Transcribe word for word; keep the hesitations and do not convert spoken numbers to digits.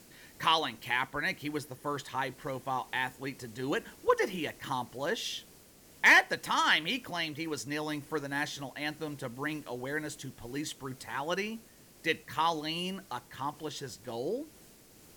Colin Kaepernick, he was the first high-profile athlete to do it. What did he accomplish? At the time, he claimed he was kneeling for the national anthem to bring awareness to police brutality. Did Colin accomplish his goal?